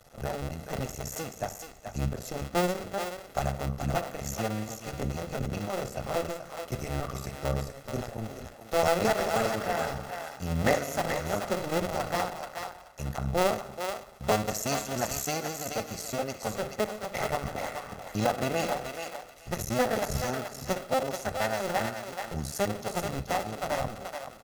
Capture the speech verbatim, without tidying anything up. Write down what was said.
realmente necesitas inversión pública para continuar creciendo y teniendo el mismo desarrollo que tienen otros sectores de la comunidad. Todavía recuerdo una inmensa reunión que tuvimos acá en Gamboa, donde se hizo una serie de peticiones con respecto a Gamboa. Y la primera decía relación de cómo sacar adelante un centro sanitario para Gamboa.